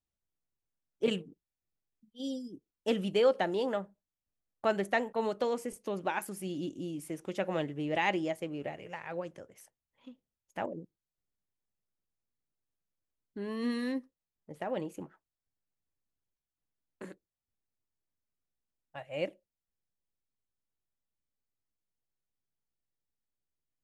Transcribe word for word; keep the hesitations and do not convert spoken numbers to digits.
El, y el video también, ¿no? Cuando están como todos estos vasos y, y, y se escucha como el vibrar y hace vibrar el agua y todo eso. Está bueno. Mm, está buenísimo. A ver.